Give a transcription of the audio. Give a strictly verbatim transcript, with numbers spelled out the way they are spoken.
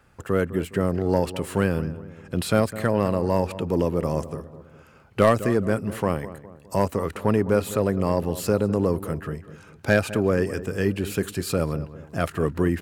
Doctor Edgar's Journal lost a friend, and South Carolina lost a beloved author. Dorothea Benton Frank, author of twenty best-selling novels set in the Lowcountry, passed away at the age of sixty-seven after a brief